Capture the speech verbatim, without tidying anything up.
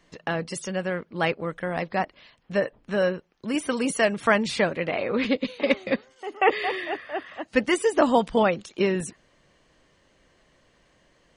uh, just another light worker. I've got the the Lisa, Lisa and Friends show today. But this is the whole point, is